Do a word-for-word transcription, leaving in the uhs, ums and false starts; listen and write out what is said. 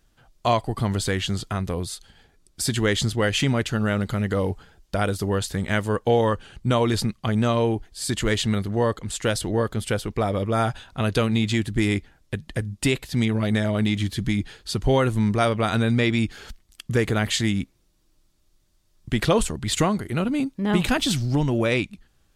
awkward conversations and those situations where she might turn around and kind of go, that is the worst thing ever, or no, listen, I know situation at work, I'm stressed with work, I'm stressed with blah blah blah, and I don't need you to be a, a dick to me right now, I need you to be supportive and blah blah blah, and then maybe they can actually be closer, be stronger, you know what I mean? No. But you can't just run away